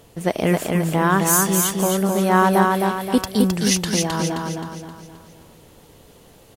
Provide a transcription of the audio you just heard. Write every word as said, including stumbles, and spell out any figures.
Va el fundar sia scola reala ed industriala.